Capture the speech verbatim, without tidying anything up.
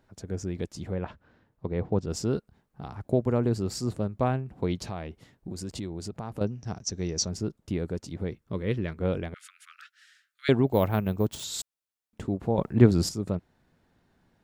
这个是一个机会啦 ，OK， 或者是啊过不到六十四分半回踩五十七、五十八分啊，这个也算是第二个机会 ，OK， 两个两个方法啦。OK， 如果它能够突破六十四分，